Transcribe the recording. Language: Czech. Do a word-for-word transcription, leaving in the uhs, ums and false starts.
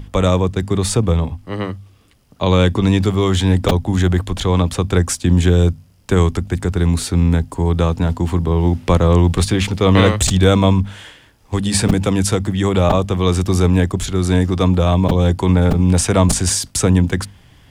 zapadávat jako do sebe, no. Mm-hmm. Ale jako není to vyloženě kalků, že bych potřeboval napsat track s tím, že tyjo, tak teďka tady musím jako dát nějakou fotbalovou paralelu. Prostě když mi to tam nějak mm. přijde, mám, hodí se mi tam něco takového dát a vyleze to ze mě jako přirozeně, jak to tam dám, ale jako ne, nesedám si s psaním textu